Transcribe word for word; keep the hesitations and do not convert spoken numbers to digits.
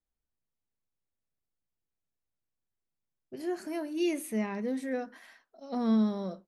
我觉得很有意思呀，就是，嗯、